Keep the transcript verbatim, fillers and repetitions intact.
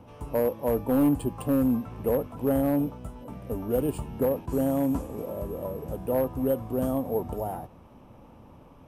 are, are going to turn dark brown, a reddish dark brown, uh, a dark red brown, or black.